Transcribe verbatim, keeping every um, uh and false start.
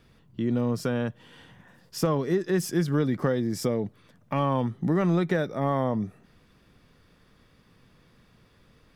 You know what I'm saying? So it, it's it's really crazy. So um, we're gonna look at um.